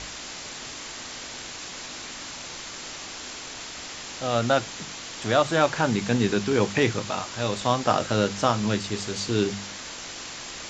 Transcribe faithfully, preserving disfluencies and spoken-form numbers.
呃，那主要是要看你跟你的队友配合吧，还有双打它的站位其实是